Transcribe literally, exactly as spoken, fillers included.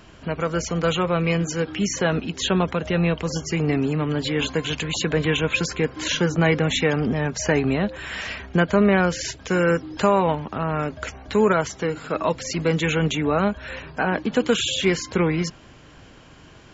Naprawdę sondażowa między PiS-em i trzema partiami opozycyjnymi. Mam nadzieję, że tak rzeczywiście będzie, że wszystkie trzy znajdą się w Sejmie. Natomiast to, która z tych opcji będzie rządziła, i to też jest truizm.